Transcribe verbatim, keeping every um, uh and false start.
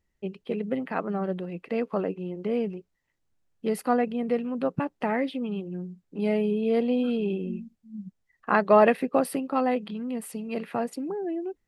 Ele, que ele brincava na hora do recreio, o coleguinha dele. E esse coleguinha dele mudou pra tarde, menino. E aí ele agora ficou sem coleguinha, assim. Ele fala assim, mãe, eu não